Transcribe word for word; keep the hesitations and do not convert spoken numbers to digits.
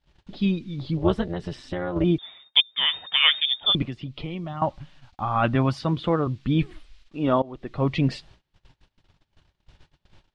he he wasn't necessarily because he came out. Uh, there was some sort of beef, you know, with the coaching.